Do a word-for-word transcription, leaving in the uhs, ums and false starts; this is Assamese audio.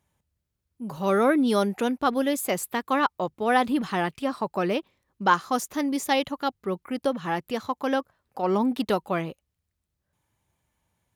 ঘৰৰ নিয়ন্ত্ৰণ পাবলৈ চেষ্টা কৰা অপৰাধী ভাড়াতীয়াসকলে বাসস্থান বিচাৰি থকা প্ৰকৃত ভাড়াতীয়াসকলক কলংকিত কৰে।